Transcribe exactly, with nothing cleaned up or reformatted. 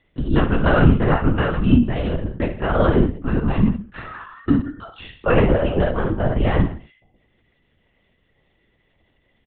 la protagonista protagonista y los espectadores, pues bueno, por eso digo fantasía.